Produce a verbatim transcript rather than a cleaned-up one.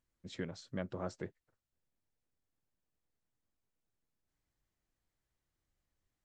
mencionas, me antojaste.